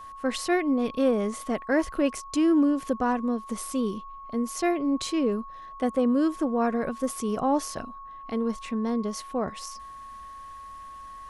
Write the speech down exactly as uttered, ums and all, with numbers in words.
For certain it is that earthquakes do move the bottom of the sea, and certain, too, that they move the water of the sea also, and with tremendous force.